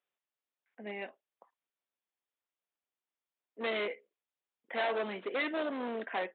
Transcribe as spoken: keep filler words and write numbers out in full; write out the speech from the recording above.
네. 네. 대학원은 이제 일본 갈